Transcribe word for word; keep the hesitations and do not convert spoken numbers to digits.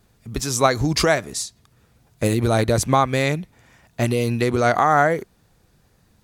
And bitches like, who Travis? And they be like, that's my man. And then they be like, all right.